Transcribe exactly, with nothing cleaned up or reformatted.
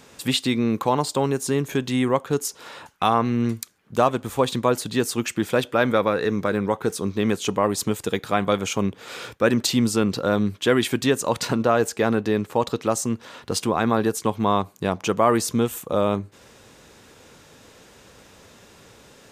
wichtigen Cornerstone jetzt sehen für die Rockets. Ähm, David, bevor ich den Ball zu dir zurückspiele, vielleicht bleiben wir aber eben bei den Rockets und nehmen jetzt Jabari Smith direkt rein, weil wir schon bei dem Team sind. Ähm, Jerry, ich würde dir jetzt auch dann da jetzt gerne den Vortritt lassen, dass du einmal jetzt nochmal, ja, Jabari Smith, äh,